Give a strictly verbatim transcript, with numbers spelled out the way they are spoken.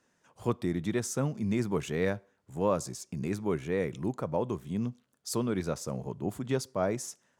Roteiro e direção, Inês Bogea. Vozes, Inês Bogea e Luca Baldovino. Sonorização, Rodolfo Dias Pais.